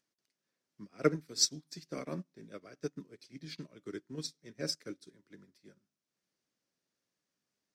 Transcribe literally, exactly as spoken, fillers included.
Marvin versucht sich daran, den erweiterten euklidischen Algorithmus in Haskell zu implementieren.